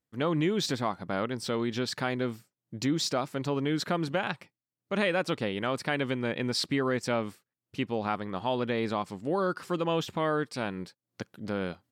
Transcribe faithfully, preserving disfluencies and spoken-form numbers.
no news to talk about, and so we just kind of do stuff until the news comes back. But hey, that's okay, you know, it's kind of in the in the spirit of people having the holidays off of work for the most part, and the the